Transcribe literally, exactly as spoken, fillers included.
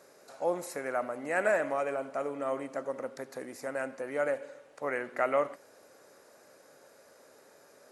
once de la mañana. Hemos adelantado una horita con respecto a ediciones anteriores por el calor.